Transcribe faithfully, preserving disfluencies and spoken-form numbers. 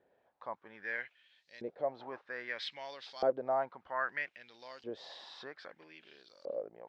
company there. And it comes with a, a smaller five to nine compartment and the larger six, I believe it is. Uh, let me